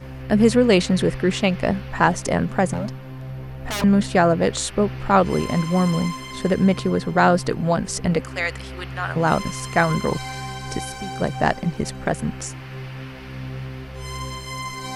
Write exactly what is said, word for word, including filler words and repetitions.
of his relations with Grushenka, past and present. Pan Musyalevich spoke proudly and warmly, so that Mitya was roused at once and declared that he would not allow the scoundrel to speak like that in his presence.